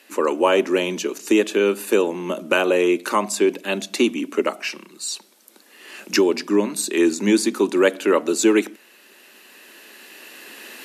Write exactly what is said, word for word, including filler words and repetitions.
for a wide range of theatre, film, ballet, concert and T V productions. George Gruntz is musical director of the Zurich